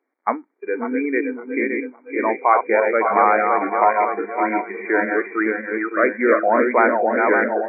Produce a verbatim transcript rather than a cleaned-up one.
I'm, it doesn't mean it isn't kidding. You know, podcasts like mine, I'm talking for free, sharing for free. Right here on the platform now.